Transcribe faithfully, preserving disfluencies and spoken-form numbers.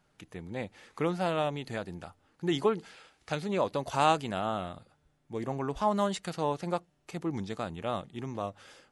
있기 때문에 그런 사람이 돼야 된다. 근데 이걸 단순히 어떤 과학이나 뭐 이런 걸로 환원시켜서 생각해볼 문제가 아니라 이른바